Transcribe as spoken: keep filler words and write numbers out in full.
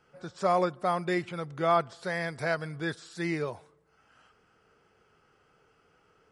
The solid foundation of God stands having this seal.